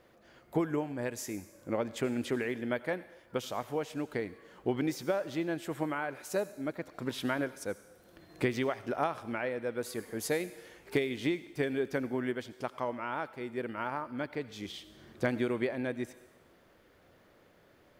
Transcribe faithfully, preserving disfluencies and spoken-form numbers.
كلهم مهرسين. انا غادي نمشيو العيد المكان باش تعرفوا شنو كاين. وبالنسبه جينا نشوفوا معاه الحساب ما كتقبلش معنا الحساب. كيجي واحد الاخ معايا دابا السي الحسين كيجي تنقول لي باش نتلاقاو معاها كيدير معاها ما كتجيش. تنديروا بان